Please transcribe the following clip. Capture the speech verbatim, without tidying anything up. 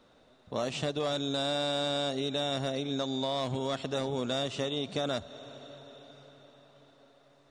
وأشهد أن لا إله إلا الله وحده لا شريك له